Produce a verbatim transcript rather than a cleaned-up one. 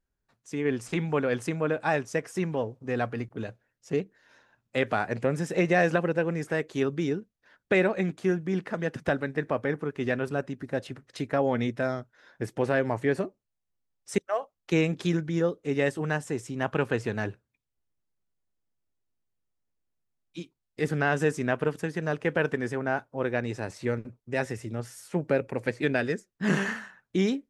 Sí, el símbolo, el símbolo, ah, el sex symbol de la película, ¿sí? Epa, entonces ella es la protagonista de Kill Bill, pero en Kill Bill cambia totalmente el papel porque ya no es la típica chi- chica bonita, esposa de mafioso, sino que en Kill Bill ella es una asesina profesional. Y es una asesina profesional que pertenece a una organización de asesinos súper profesionales. Y